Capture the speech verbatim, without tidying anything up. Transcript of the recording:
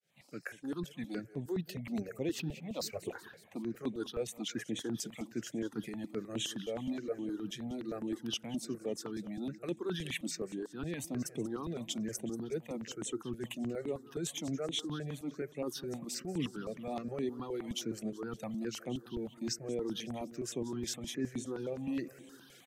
Tak, niewątpliwie. Wójt gminy Korycin Mirosław Lach. To był trudny czas, to sześć miesięcy praktycznie takiej niepewności dla mnie, dla mojej rodziny, dla moich mieszkańców, dla całej gminy, ale poradziliśmy sobie. Ja nie jestem spełniony, czy nie jestem emerytem, czy cokolwiek innego. To jest ciąg dalszy mojej niezwykłej pracy, służby, a dla mojej małej ojczyzny, bo ja tam mieszkam, tu jest moja rodzina, tu są moi sąsiedzi, znajomi.